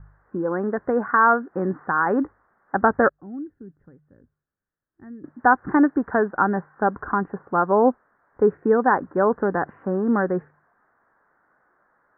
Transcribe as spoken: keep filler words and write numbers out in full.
feeling that they have inside about their own food choices. And that's kind of because on a subconscious level, they feel that guilt or that shame, or they